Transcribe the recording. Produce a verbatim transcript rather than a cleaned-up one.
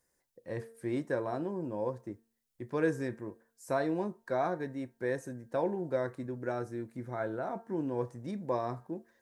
é feita lá no norte. E, por exemplo, sai uma carga de peça de tal lugar aqui do Brasil que vai lá para o norte de barco